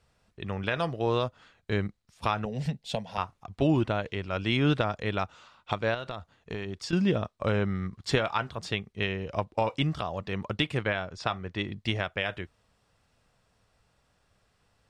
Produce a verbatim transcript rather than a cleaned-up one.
nogle landområder øh, fra nogen, som har boet der, eller levet der, eller har været der øh, tidligere, øh, til andre ting, øh, og, og inddrage dem. Og det kan være sammen med det, de her bæredygtige.